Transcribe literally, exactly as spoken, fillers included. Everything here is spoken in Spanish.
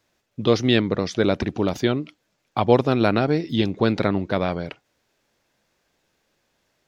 Dos miembros de la tripulación abordan la nave y encuentran un cadáver.